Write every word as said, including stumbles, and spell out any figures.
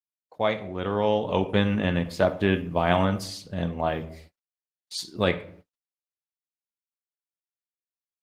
quite literal, open, and accepted violence and like like